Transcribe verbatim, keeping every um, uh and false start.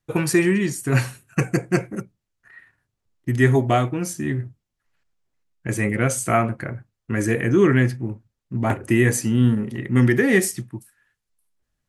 como ser jurista. E derrubar eu consigo. Mas é engraçado, cara. Mas é, é duro, né? Tipo, bater assim. E meu medo é esse, tipo.